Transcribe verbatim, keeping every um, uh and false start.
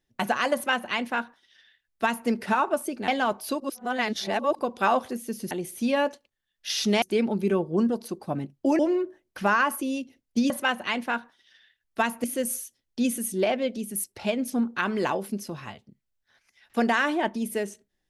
Also alles, was einfach, was dem Körper signaler Zuckersäule Schlepphocker braucht, ist es signalisiert, schnell dem, um wieder runterzukommen. Um quasi dieses, was einfach, was dieses, dieses Level, dieses Pensum am Laufen zu halten. Von daher dieses